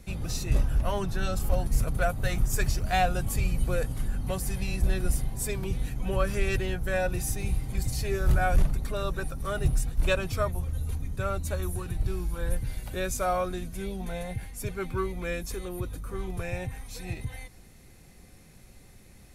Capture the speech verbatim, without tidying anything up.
But shit, I don't judge folks about their sexuality, but most of these niggas see me more head in Valley C. Used to chill out, hit the club at the Onyx, got in trouble. Dante, what it do, man? That's all it do, man. Sipping brew, man, chilling with the crew, man. Shit.